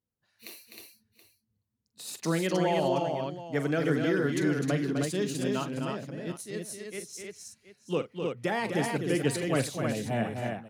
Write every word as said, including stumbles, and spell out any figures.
String it String along, along, give another, another year or two to make your decision and not commit. It's, it's, it's, it's, it's, look, look, Dak is the biggest question they have.